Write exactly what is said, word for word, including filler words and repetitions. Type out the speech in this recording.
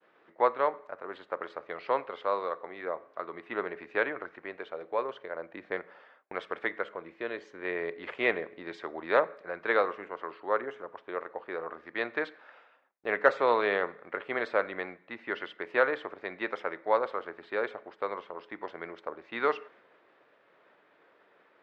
Cuatro, a través de esta prestación son traslado de la comida al domicilio del beneficiario en recipientes adecuados que garanticen unas perfectas condiciones de higiene y de seguridad, la entrega de los mismos a los usuarios y la posterior recogida de los recipientes. En el caso de regímenes alimenticios especiales, se ofrecen dietas adecuadas a las necesidades, ajustándolas a los tipos de menú establecidos.